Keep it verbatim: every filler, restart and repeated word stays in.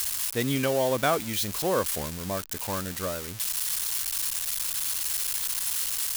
Then you know all about using chloroform, remarked the coroner dryly.